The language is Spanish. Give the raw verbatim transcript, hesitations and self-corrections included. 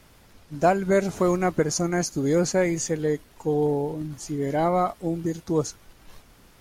D'Albert fue una persona estudiosa y se le consideraba un virtuoso.